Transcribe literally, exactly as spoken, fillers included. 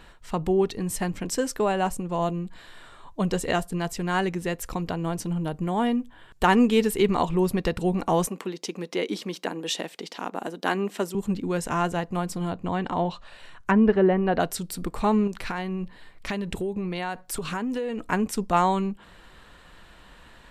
Verbot in San Francisco erlassen worden. Und das erste nationale Gesetz kommt dann neunzehnhundertneun. Dann geht es eben auch los mit der Drogenaußenpolitik, mit der ich mich dann beschäftigt habe. Also dann versuchen die U S A seit neunzehnhundertneun auch andere Länder dazu zu bekommen, kein, keine Drogen mehr zu handeln, anzubauen.